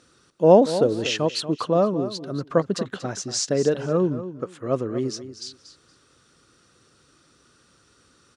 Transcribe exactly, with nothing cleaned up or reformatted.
Also, the shops were closed and the propertied classes stayed at home, but for other reasons.